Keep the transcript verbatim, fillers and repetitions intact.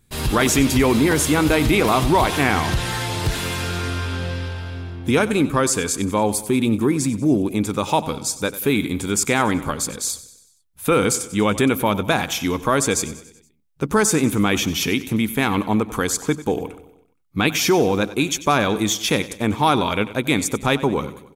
Race into your nearest Hyundai dealer right now. The opening process involves feeding greasy wool into the hoppers that feed into the scouring process. First, you identify the batch you are processing. The presser information sheet can be found on the press clipboard. Make sure that each bale is checked and highlighted against the paperwork.